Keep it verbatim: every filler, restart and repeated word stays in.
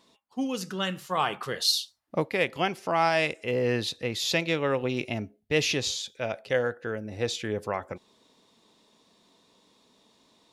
Who was Glenn Frey, Chris? Okay, Glenn Frey is a singularly ambitious uh, character in the history of rock and roll.